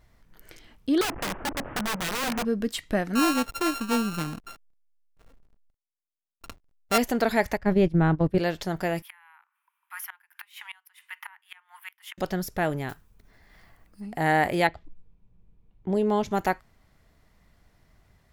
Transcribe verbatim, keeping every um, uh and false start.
Ile czasu potrzebowało, aby być pewna, że to jest wyjdziemy? Ja jestem trochę jak taka wiedźma, bo wiele rzeczy, na przykład jak ja, jak ktoś się mnie o coś pyta i ja mówię, to się potem spełnia. Okay. E, jak mój mąż ma tak